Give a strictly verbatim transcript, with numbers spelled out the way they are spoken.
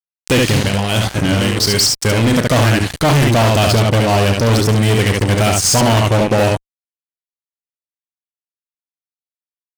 tekipelaaja. Niin siis siellä on niitä kahden, kahden kaltaisia pelaajia, toiset on niitä, jotka vetää samaa komboa